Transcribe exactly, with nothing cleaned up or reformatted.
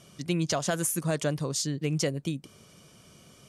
指定你脚下这四块砖头是临检的地点。